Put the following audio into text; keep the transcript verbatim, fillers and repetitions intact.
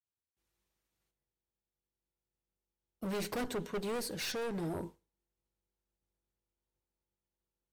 We've got to produce a show now.